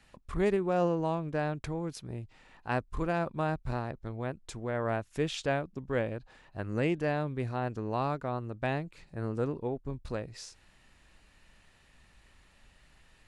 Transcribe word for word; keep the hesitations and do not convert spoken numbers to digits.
pretty well along down towards me. I put out my pipe and went to where I fished out the bread and lay down behind a log on the bank in a little open place.